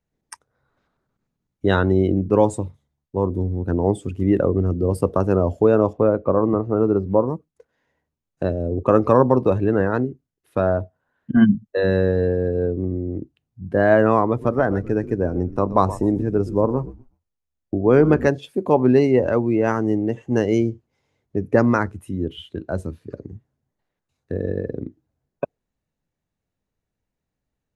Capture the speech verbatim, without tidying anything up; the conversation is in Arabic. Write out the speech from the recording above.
يعني الدراسة برضه كان عنصر كبير أوي منها الدراسة بتاعتي أنا وأخويا، أنا وأخويا قررنا إن إحنا ندرس برّه، آآ وكان قرار برضه أهلنا يعني، ف إمم. آمم ده نوعًا ما فرّقنا كده، كده يعني أنت أربع سنين بتدرس برّه، وما كانش في قابلية أوي يعني إن إحنا إيه، نتجمّع كتير للأسف يعني. آمم